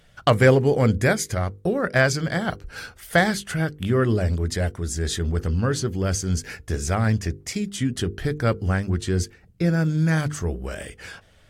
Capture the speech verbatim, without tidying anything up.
Available on desktop or as an app. Fast-track your language acquisition with immersive lessons designed to teach you to pick up languages in a natural way.